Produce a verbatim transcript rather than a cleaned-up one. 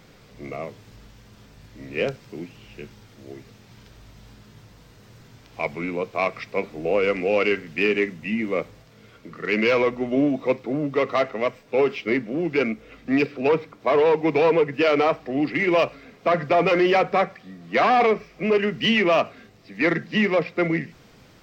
Нас не существует. А было так, что злое море в берег било, гремело глухо, туго, как восточный бубен, неслось к порогу дома, где она служила. Тогда она меня так яростно любила, твердила, что мы